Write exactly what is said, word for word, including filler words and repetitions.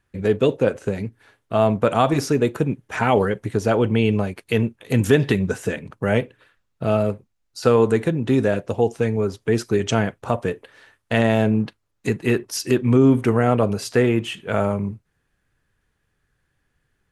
They built that thing. Um, but obviously they couldn't power it because that would mean like in inventing the thing, right? Uh, so they couldn't do that. The whole thing was basically a giant puppet, and it it's it moved around on the stage. Um,